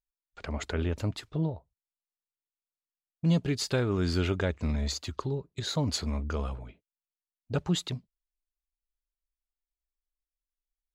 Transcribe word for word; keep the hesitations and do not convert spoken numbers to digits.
потому что летом тепло. Мне представилось зажигательное стекло и солнце над головой. Допустим.